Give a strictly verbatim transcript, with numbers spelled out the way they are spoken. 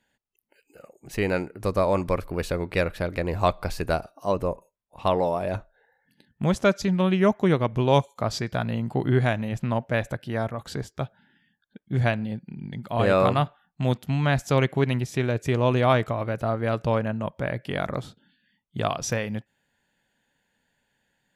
siinä tota onboard-kuvissa joku kierroksen jälkeen niin hakkasi sitä autohaloa. Ja... Muistan, että siinä oli joku, joka blokkasi sitä niin kuin yhden niistä nopeista kierroksista yhden niin, niin aikana, mutta mun mielestä se oli kuitenkin silleen, että sillä oli aikaa vetää vielä toinen nopea kierros, ja se ei nyt